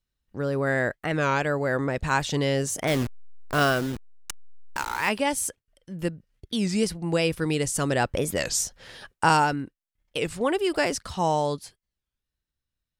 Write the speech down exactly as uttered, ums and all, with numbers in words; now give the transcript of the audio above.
really where I'm at or where my passion is. And um, I guess the easiest way for me to sum it up is this. Um, if one of you guys called